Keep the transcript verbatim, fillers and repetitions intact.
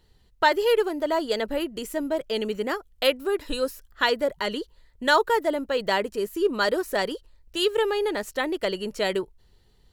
పదిహేడు వందల ఎనభై డిసెంబర్ ఎనిమిదిన ఎడ్వర్డ్ హ్యూస్ హైదర్ అలీ నౌకాదళంపై దాడి చేసి మరోసారి తీవ్రమైన నష్టాన్ని కలిగించాడు.